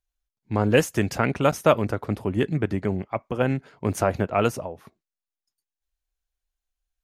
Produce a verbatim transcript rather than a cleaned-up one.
Man lässt den Tanklaster unter kontrollierten Bedingungen abbrennen und zeichnet alles auf.